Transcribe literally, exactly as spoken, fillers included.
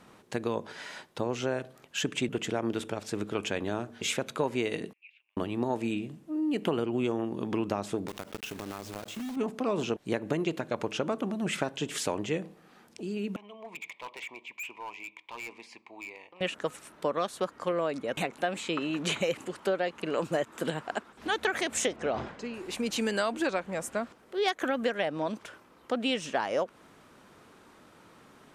tego to, że szybciej docieramy do sprawcy wykroczenia. Świadkowie anonimowi nie tolerują brudasów, bo tak to trzeba nazwać. I mówią wprost, że jak będzie taka potrzeba, to będą świadczyć w sądzie i będą mówić, kto te śmieci przywozi, kto je wysypuje. Mieszka w porosłych koloniach. Jak tam się idzie, półtora kilometra. No trochę przykro. Czyli śmiecimy na obrzeżach miasta? Jak robię remont, podjeżdżają.